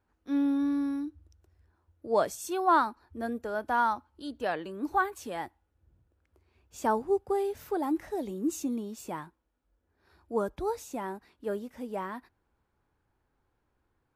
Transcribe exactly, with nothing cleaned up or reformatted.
嗯，我希望能得到一点零花钱。小乌龟富兰克林心里想，我多想有一颗牙